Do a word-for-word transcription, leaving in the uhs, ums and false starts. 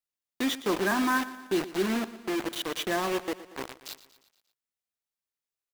Us programma giet jûn oer de sosjale wêreld.